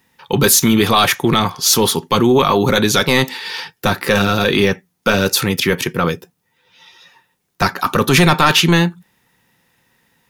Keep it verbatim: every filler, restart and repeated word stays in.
obecní vyhlášku na svoz odpadů a úhrady za ně, tak je co nejdříve připravit. Tak a protože natáčíme